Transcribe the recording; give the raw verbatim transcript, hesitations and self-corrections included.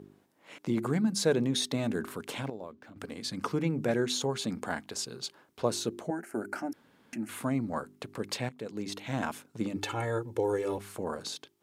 The agreement set a new standard for catalog companies, including better sourcing practices, plus support for a conservation framework to protect at least half the entire boreal forest.